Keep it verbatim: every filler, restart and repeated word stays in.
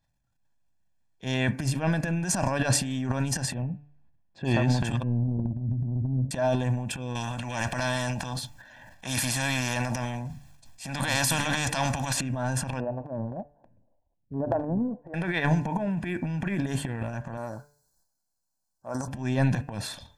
Eh, principalmente en desarrollo, así, urbanización. Se usan Sí, mucho sí. sociales, muchos lugares para eventos, edificios de vivienda también. Siento que eso es lo que está un poco así más desarrollando ahora. Pero también siento que es un poco un, pri- un privilegio, ¿verdad? Para, para los pudientes, pues.